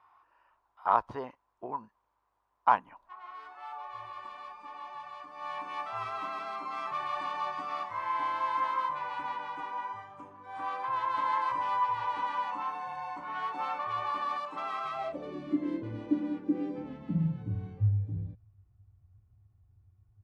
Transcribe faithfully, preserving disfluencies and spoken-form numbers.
hace un año.